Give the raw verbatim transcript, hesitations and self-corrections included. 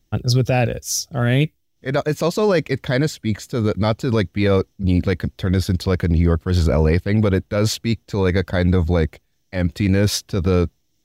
is what that is. All right. It, it's also like, it kind of speaks to the, not to like be a need, like turn this into like a New York versus L A thing, but it does speak to like a kind of like emptiness to the